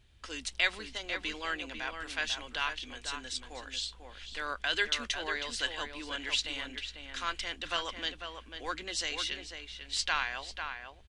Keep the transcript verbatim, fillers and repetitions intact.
includes everything you'll be learning about professional documents in this course. There are other tutorials that help you understand content development, organization, style,